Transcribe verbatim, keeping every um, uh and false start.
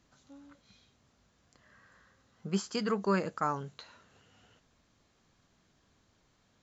ввести другой аккаунт